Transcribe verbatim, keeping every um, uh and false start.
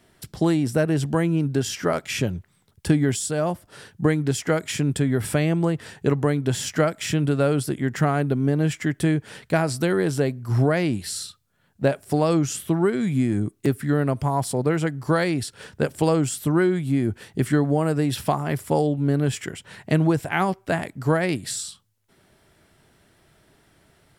please, that is bringing destruction to yourself, bring destruction to your family. It'll bring destruction to those that you're trying to minister to. Guys, there is a grace that flows through you if you're an apostle. There's a grace that flows through you if you're one of these fivefold ministers. And without that grace,